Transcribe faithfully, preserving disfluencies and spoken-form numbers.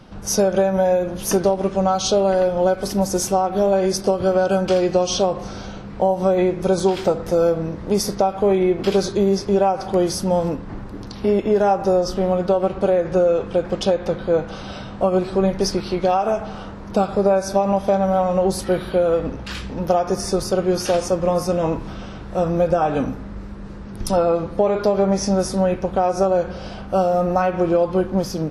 Sve vreme se dobro ponašale, lepo smo se slagale i stoga verujem da je i došao ovaj rezultat. Isto tako i, i, i rad koji smo i, i rad smo imali dobar pred, pred početak ovih olimpijskih igara, tako da je stvarno fenomenalan uspeh vratiti se u Srbiju sa, sa bronzanom medaljom. Pored toga mislim da smo i pokazale najbolju odbojku, mislim